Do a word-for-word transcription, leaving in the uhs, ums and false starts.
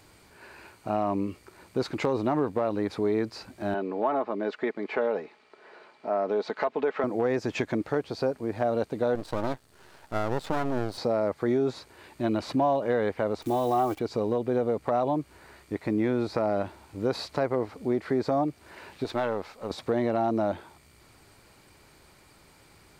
Um, this controls a number of broadleaf weeds, and one of them is Creeping Charlie. Uh, there's a couple different ways that you can purchase it. We have it at the garden center. Uh, this one is uh, for use in a small area. If you have a small lawn with just a little bit of a problem, you can use uh, this type of weed-free zone. Just a matter of, of spraying it on the